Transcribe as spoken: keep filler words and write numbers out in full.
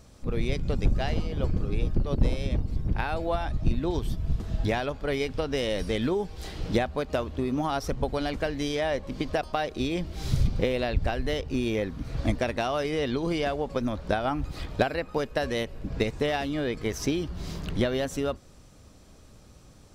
Proyectos de calle, los proyectos de agua y luz. Ya los proyectos de, de luz, ya pues tuvimos hace poco en la alcaldía de Tipitapa y el alcalde y el encargado ahí de luz y agua pues nos daban la respuesta de, de este año de que sí, ya habían sido